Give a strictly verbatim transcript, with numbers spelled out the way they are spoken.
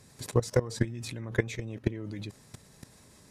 стало свидетелем окончания периода дефолта.